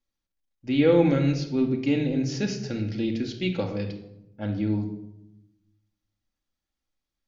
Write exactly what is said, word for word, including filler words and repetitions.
The omens will begin insistently to speak of it, and you'll